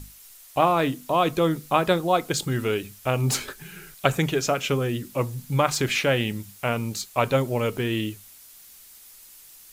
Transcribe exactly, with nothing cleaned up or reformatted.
I I don't I don't like this movie, and I think it's actually a massive shame, and I don't want to be